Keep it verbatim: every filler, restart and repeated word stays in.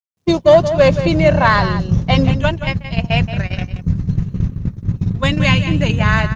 You go to a funeral and you don't have a head wrap. When we are in the yard,